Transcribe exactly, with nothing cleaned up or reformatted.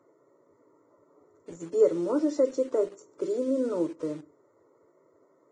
Сбер, можешь отчитать три минуты?